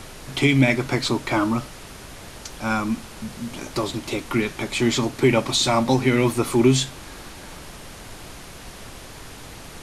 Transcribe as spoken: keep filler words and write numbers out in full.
two megapixel camera. Um, it doesn't take great pictures. I'll put up a sample here of the photos.